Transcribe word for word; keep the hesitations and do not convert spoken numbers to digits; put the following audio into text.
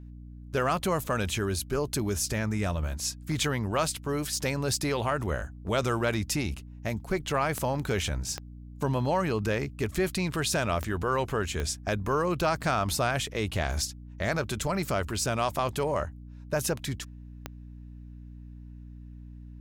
Their outdoor furniture is built to withstand the elements, featuring rust-proof stainless steel hardware, weather-ready teak, and quick-dry foam cushions. For Memorial Day, get fifteen percent off your Burrow purchase at burrow dot com slash acast and up to twenty-five percent off outdoor. That's up to...